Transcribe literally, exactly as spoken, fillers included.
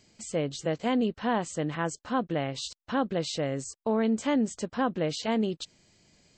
message that any person has published, publishes, or intends to publish any